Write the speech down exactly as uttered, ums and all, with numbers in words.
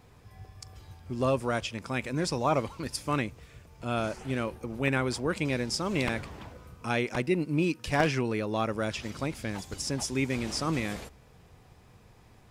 who love Ratchet and Clank, and there's a lot of them. It's funny. Uh, you know, when I was working at Insomniac, I, I didn't meet casually a lot of Ratchet and Clank fans, but since leaving Insomniac,